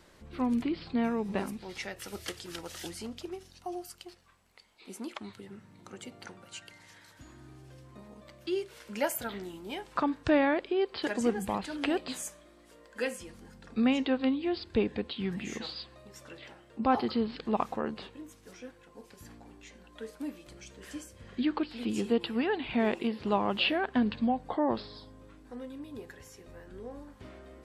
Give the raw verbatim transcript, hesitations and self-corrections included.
From this narrow band. Получается вот такими вот узенькими полоски. Из них мы будем крутить трубочки. Вот. И для сравнения, compare it with basket из газетных трубочек. Made of a newspaper tubules, but it is lacquered. В принципе, уже работа закончена. То есть мы видим, что здесь you could see that women hair is larger and more coarse. Оно не менее красивое, но